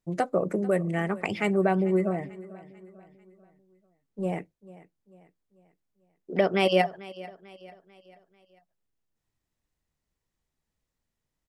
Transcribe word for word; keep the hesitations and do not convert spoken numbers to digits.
Tốc độ trung bình là nó khoảng hai mươi ba mươi thôi à. Dạ. Đợt này